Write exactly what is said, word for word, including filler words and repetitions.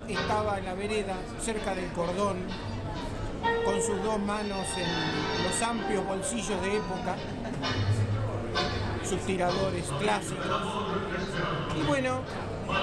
Estaba en la vereda, cerca del cordón, con sus dos manos en los amplios bolsillos de época, sus tiradores clásicos. Y bueno,